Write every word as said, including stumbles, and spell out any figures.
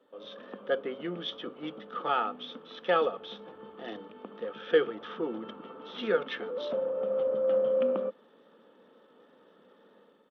that they used to eat crabs, scallops, and their favorite food, sea urchins.